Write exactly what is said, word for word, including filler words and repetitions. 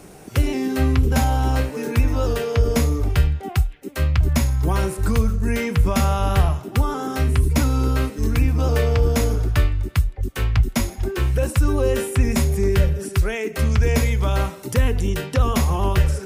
In the river, once good river, once good river. The Suez system straight to the river, dirty dogs.